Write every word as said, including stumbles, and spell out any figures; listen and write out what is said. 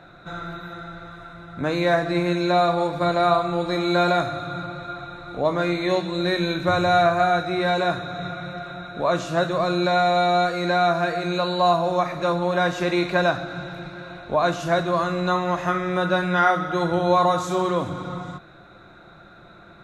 من يهده الله فلا مضل له ومن يضلل فلا هادي له، وأشهد أن لا إله إلا الله وحده لا شريك له، وأشهد أن محمدًا عبده ورسوله.